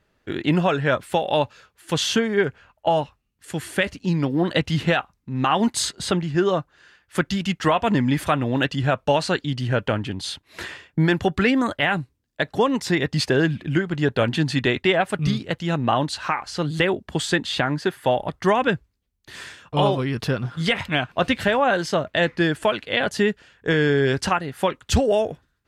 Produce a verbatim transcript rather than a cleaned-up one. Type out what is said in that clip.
indhold her, for at forsøge at få fat i nogle af de her mounts, som de hedder, fordi de dropper nemlig fra nogle af de her bosser i de her dungeons. Men problemet er, at grunden til, at de stadig løber de her dungeons i dag, det er fordi, mm. at de her mounts har så lav procent chance for at droppe. Åh, oh, hvor irriterende. Ja, ja, og det kræver altså, at øh, folk er til, øh, tager det folk to år,